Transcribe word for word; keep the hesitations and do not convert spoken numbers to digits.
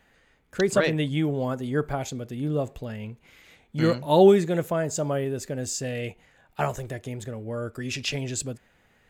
Create something right. that you want, that you're passionate about, that you love playing. You're mm-hmm. always going to find somebody that's going to say, I don't think that game's going to work, or you should change this. But